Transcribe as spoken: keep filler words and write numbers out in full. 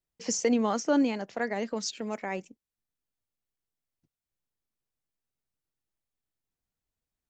في السينما اصلا، يعني اتفرج عليه خمستاشر مرة عادي.